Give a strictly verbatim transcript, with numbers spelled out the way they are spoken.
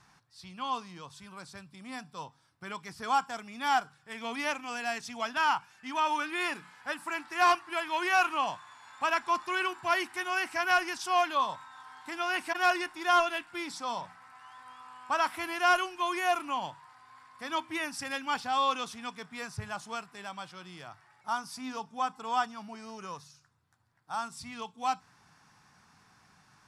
sin odio, sin resentimiento, pero que se va a terminar el gobierno de la desigualdad y va a volver el Frente Amplio al gobierno para construir un país que no deje a nadie solo, que no deje a nadie tirado en el piso, para generar un gobierno que no piense en el Maya Oro, sino que piense en la suerte de la mayoría. Han sido cuatro años muy duros, han sido cuatro...